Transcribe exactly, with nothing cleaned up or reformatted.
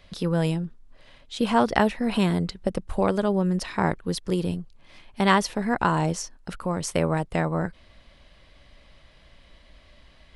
Thank you, William. She held out her hand, but the poor little woman's heart was bleeding, and as for her eyes, of course they were at their work.